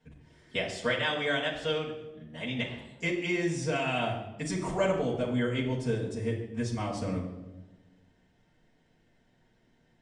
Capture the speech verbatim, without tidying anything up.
Yes, right now we are on episode ninety-nine. It is, uh, it's incredible that we are able to, to hit this milestone of